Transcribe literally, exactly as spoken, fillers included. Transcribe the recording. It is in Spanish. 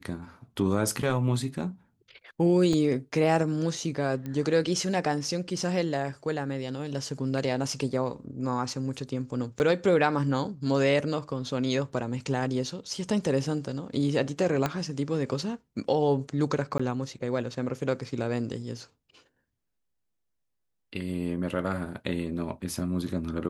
Ca- ¿Tú has creado música? Uy, crear música. Yo creo que hice una canción quizás en la escuela media, ¿no? En la secundaria, así que ya no hace mucho tiempo, ¿no? Pero hay programas, ¿no? Modernos con sonidos para mezclar y eso. Sí está interesante, ¿no? ¿Y a ti te relaja ese tipo de cosas? ¿O lucras con la música igual? O sea, me refiero a que si la vendes y eso. Eh, me relaja. Eh, no, esa música no la